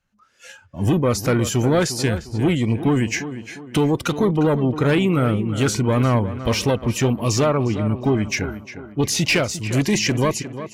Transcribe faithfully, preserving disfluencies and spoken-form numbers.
Вы бы остались у власти, вы, Янукович, то вот какой была бы Украина, если бы она пошла путем Азарова, Януковича? Вот сейчас, в две тысячи двадцать